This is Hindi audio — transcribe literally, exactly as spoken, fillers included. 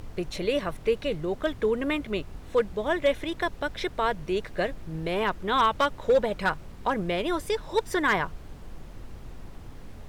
पिछले हफ्ते के लोकल टूर्नामेंट में फुटबॉल रेफरी का पक्षपात देखकर मैं अपना आपा खो बैठा और मैंने उसे खूब सुनाया।